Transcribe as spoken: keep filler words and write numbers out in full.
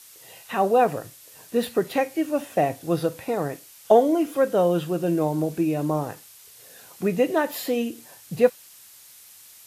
However, this protective effect was apparent only for those with a normal B M I. We did not see different